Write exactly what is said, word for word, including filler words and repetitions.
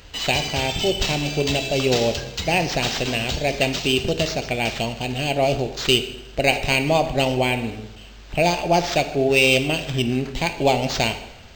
สาขาพูดธรรมคุณประโยชน์ด้านศาสนาประจำปีพุทธศักราชสองพันห้าร้อยหกสิบประธานมอบรางวัลพระวัสสกุเวมหินทวังสะ